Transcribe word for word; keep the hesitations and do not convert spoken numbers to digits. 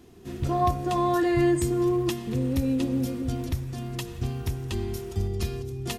Qu'entend les oublis.